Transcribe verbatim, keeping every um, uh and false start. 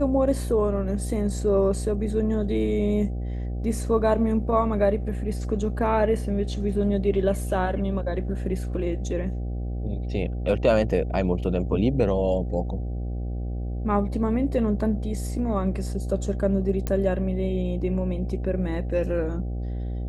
umore sono, nel senso, se ho bisogno di, di sfogarmi un po', magari preferisco giocare, se invece ho bisogno di rilassarmi, magari preferisco leggere. Mm, Sì, e ultimamente hai molto tempo libero o poco? Ma ultimamente non tantissimo, anche se sto cercando di ritagliarmi dei, dei momenti per me, per